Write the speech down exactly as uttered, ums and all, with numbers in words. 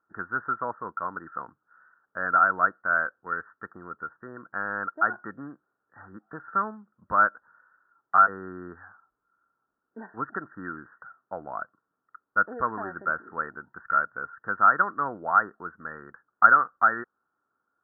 because this is also a comedy film, and I like that we're sticking with this theme. And yeah. I didn't hate this film, but I was confused a lot. That's probably the best way to describe this, because I don't know why it was made. I don't. I